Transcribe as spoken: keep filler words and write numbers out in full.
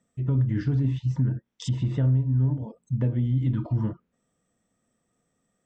Époque du joséphisme qui fit fermer nombre d'abbayes et de couvents.